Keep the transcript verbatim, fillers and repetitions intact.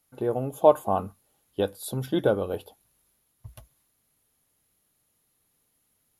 Erklärungen fortfahren. Jetzt zum Schlyter-Bericht.